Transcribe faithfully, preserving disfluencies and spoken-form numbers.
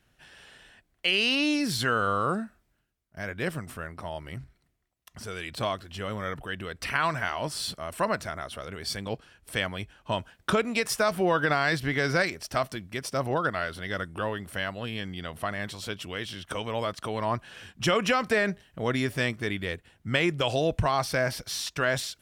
Azer, I had a different friend call me. Said that he talked to Joey, wanted to upgrade to a townhouse, uh, from a townhouse rather, to a single family home. Couldn't get stuff organized because, hey, it's tough to get stuff organized when you got a growing family and, you know, financial situations, COVID, all that's going on. Joe jumped in, and what do you think that he did? Made the whole process stress